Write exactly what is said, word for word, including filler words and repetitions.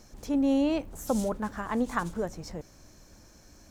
ทีนี้สมมุตินะคะอันนี้ถามเผื่อเฉย